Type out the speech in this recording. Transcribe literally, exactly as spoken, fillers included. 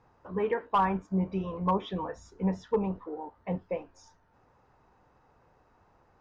but later finds Nadine motionless in a swimming pool and faints.